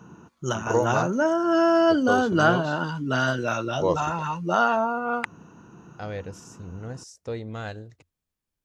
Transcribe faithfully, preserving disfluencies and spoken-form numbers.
La, la, Roma, la, la, Estados Unidos la, la, la, la, o África. la, la. A ver, si no estoy mal,